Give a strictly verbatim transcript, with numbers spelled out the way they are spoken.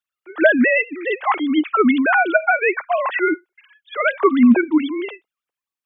La Maine est en limite communale avec Orgeux, sur la commune de Bouligné.